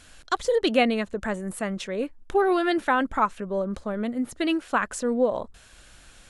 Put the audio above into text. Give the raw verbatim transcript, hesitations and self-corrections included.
Up to the beginning of the present century, poor women found profitable employment in spinning flax or wool.